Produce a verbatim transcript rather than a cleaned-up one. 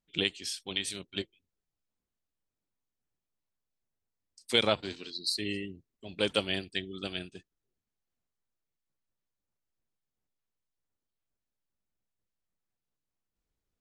El X, buenísima película. Fue rápido por eso, sí, completamente, completamente.